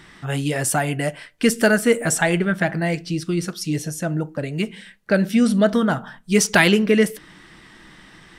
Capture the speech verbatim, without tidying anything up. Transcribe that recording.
ये असाइड है, किस तरह से असाइड में फेंकना है एक चीज़ को, ये सब सी एस एस से हम लोग करेंगे। कंफ्यूज मत होना, ये स्टाइलिंग के लिए